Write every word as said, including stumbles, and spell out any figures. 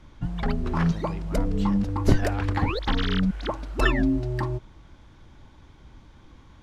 Can't attack.